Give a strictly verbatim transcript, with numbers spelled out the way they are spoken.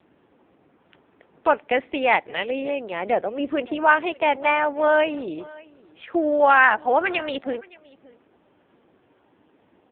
ปลดเกษียณนะอะไรอย่างเงี้ยเดี๋ยวต้องมีพื้นที่ว่างให้แกแน่เว้ยชัวร์เพราะว่ามันยังมีพื้น